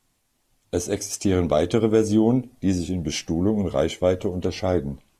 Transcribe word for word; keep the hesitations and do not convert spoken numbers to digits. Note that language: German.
Es existieren weitere Versionen, die sich in Bestuhlung und Reichweite unterscheiden.